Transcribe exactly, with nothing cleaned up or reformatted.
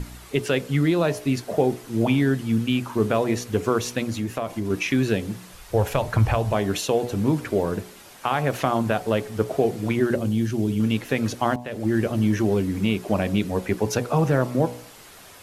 it's like you realize these, quote, weird, unique, rebellious, diverse things you thought you were choosing or felt compelled by your soul to move toward. I have found that, like, the, quote, weird, unusual, unique things aren't that weird, unusual, or unique when I meet more people. It's like, oh, there are more